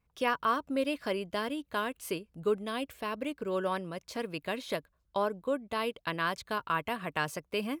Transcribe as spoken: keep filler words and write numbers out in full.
क्या आप मेरे ख़रीदारी कार्ट से good night fabric roll on मच्छर विकर्षक और गुडडाइट अनाज का आटा हटा सकते हैं?